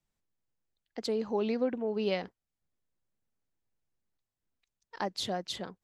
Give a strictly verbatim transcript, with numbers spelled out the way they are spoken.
अच्छा, ये Hollywood movie है। अच्छा अच्छा।